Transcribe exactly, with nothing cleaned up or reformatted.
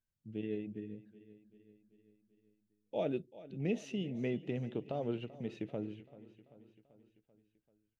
Vê aí, vê aí. Olha, nesse meio termo que eu tava, eu já comecei a fazer